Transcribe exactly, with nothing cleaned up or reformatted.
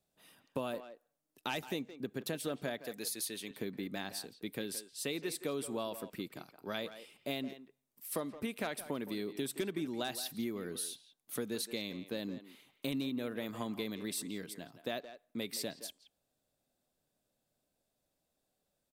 But I think the potential impact of this decision could be massive because say this goes well for Peacock, right? And from Peacock's point of view, there's going to be less viewers for this game than any Notre Dame home game in recent years now. That makes sense.